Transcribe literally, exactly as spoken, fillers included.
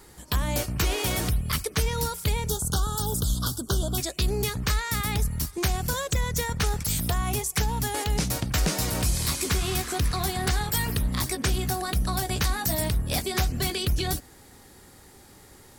I admit I could be a wolf in disguise. I could be an angel in your eyes. Never judge a book by its cover. I could be a crook or your lover. I could be the one or the other. If you look beneath you.